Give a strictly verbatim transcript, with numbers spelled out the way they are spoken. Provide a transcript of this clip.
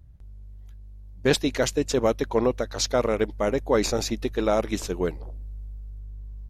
Beste ikastetxe bateko nota kaskarraren parekoa izan zitekeela argi zegoen.